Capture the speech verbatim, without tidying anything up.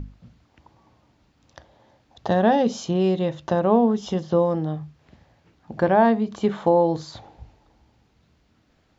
вторая серия второго сезона гравити фолз